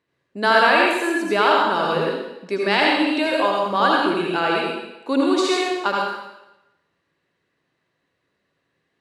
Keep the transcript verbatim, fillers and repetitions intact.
نارائن سٕنٛز بیٛاکھ novel the main eater of Malgudi آیہِ کُنوُہ شیتھ اکھ۔